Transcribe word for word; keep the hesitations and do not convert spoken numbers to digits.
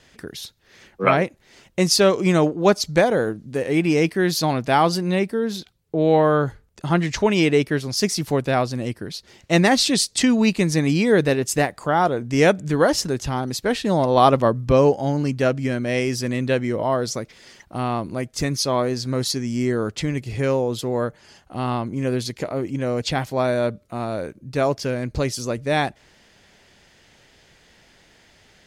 acres, right? right? And so, you know, what's better, the eighty acres on one thousand acres or one hundred twenty-eight acres on sixty-four thousand acres? And that's just two weekends in a year that it's that crowded. The the rest of the time, especially on a lot of our bow-only W M As and N W Rs, like um, like Tensas is most of the year, or Tunica Hills, or um, you know, there's a you know a Atchafalaya uh, Delta and places like that.